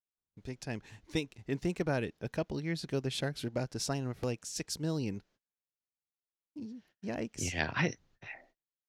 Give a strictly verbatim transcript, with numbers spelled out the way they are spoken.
Big time. Think and think about it. A couple of years ago, the Sharks were about to sign him for like six million. Yikes! Yeah, I